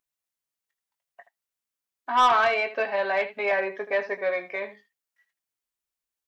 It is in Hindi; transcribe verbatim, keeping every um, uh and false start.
हाँ ये तो है, लाइट नहीं आ रही तो कैसे करेंगे।